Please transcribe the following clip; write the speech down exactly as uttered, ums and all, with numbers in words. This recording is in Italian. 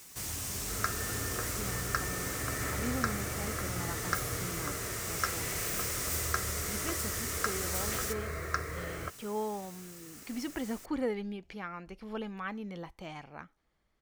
Vivo in un hotel per una vacanzina da sola. Ripenso a tutte le volte eh, che ho, che mi sono presa cura delle mie piante, che avevo le mani nella terra.